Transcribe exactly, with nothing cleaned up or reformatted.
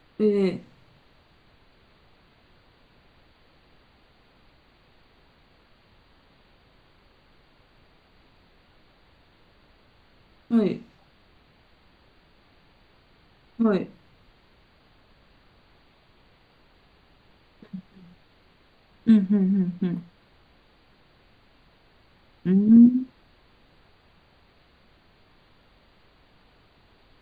ええ、はい、はい。うん、うん、うん、うん。うん。